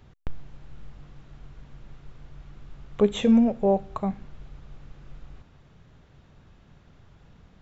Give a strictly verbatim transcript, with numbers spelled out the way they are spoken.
почему okko